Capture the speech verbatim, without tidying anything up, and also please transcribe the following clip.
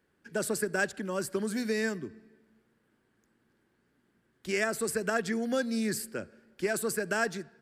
da sociedade que nós estamos vivendo, que é a sociedade humanista, que é a sociedade